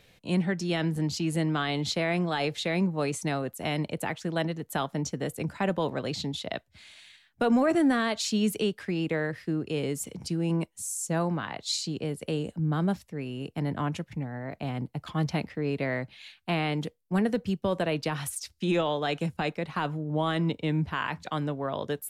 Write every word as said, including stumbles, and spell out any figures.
in her D Ms and she's in mine, sharing life, sharing voice notes, and it's actually lended itself into this incredible relationship. But more than that, she's a creator who is doing so much. She is a mom of three and an entrepreneur and a content creator. And one of the people that I just feel like if I could have one impact on the world, it's